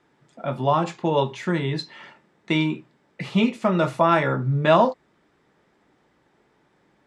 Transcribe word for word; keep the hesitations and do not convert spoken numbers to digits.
of lodgepole trees, the heat from the fire melts